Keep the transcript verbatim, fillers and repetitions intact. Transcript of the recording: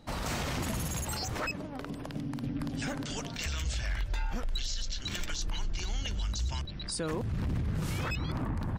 Your port est l'enfer. Resistance members aren't the only ones fought. So?